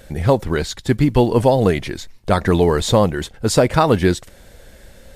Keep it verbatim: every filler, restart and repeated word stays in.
health risk to people of all ages. Doctor Laura Saunders, a psychologist.